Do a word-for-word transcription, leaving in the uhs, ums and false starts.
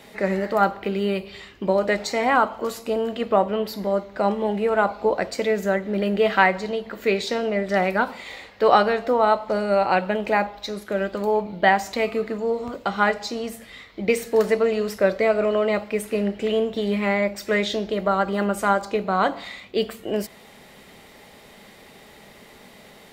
करेंगे तो आपके लिए बहुत अच्छा है। आपको स्किन की प्रॉब्लम्स बहुत कम होंगी और आपको अच्छे रिजल्ट मिलेंगे, हाइजीनिक फेशियल मिल जाएगा। तो अगर तो आप अर्बन क्लैप चूज़ कर रहे हो तो वो बेस्ट है, क्योंकि वो हर चीज़ डिस्पोजेबल यूज़ करते हैं। अगर उन्होंने आपकी स्किन क्लीन की है एक्सफोलिएशन के बाद या मसाज के बाद, एक